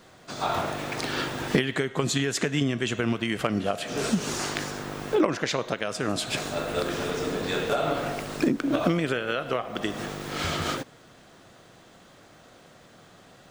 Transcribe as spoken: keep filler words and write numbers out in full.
Il consigliere Scadini invece per motivi familiari. E l'ho scacciato a casa, non so. Amir,